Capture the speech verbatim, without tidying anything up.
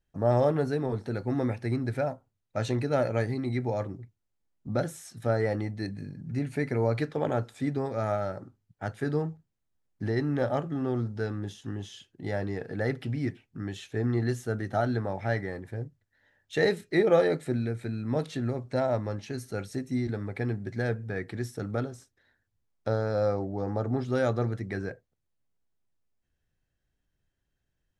ما هو انا زي ما قلت لك هم محتاجين دفاع، عشان كده رايحين يجيبوا ارنولد. بس فيعني دي, دي دي الفكره، واكيد طبعا هتفيده آه، هتفيدهم. لان ارنولد مش مش يعني لعيب كبير، مش فاهمني لسه بيتعلم او حاجه يعني، فاهم. شايف ايه رايك في ال- في الماتش اللي هو بتاع مانشستر سيتي لما كانت بتلعب كريستال بالاس، آه ومرموش ضيع ضربه الجزاء؟